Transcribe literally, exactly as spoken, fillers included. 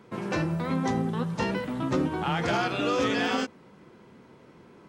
I got low down.